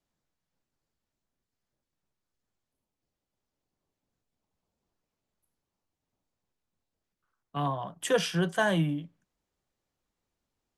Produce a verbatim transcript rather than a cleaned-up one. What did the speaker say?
哦，确实在于